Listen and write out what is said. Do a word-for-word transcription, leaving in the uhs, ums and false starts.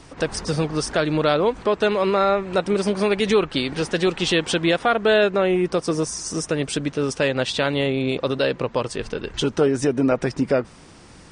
tak w stosunku do skali muralu. Potem on ma, na tym rysunku są takie dziurki. Przez te dziurki się przebija farbę, no i to, co zostanie przebite, zostaje na ścianie i oddaje proporcje wtedy. Czy to jest jedyna technika?